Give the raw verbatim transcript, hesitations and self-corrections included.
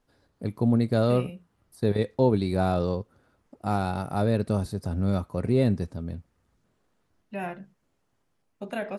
El comunicador Sí. se ve obligado a, a ver todas estas nuevas corrientes también. Claro. Otra cosa